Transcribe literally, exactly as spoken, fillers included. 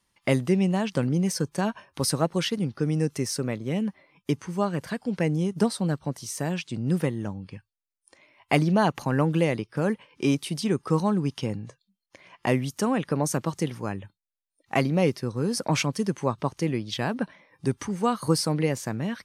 Elle déménage dans le Minnesota pour se rapprocher d'une communauté somalienne et pouvoir être accompagnée dans son apprentissage d'une nouvelle langue. Halima apprend l'anglais à l'école et étudie le Coran le week-end. À huit ans, elle commence à porter le voile. Halima est heureuse, enchantée de pouvoir porter le hijab, de pouvoir ressembler à sa mère